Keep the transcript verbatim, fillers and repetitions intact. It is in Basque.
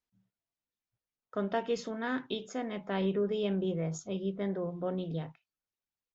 Kontakizuna hitzen eta irudien bidez egiten du Bonillak.